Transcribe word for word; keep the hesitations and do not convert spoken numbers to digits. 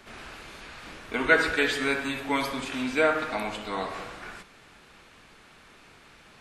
И ругаться, конечно, за это ни в коем случае нельзя, потому что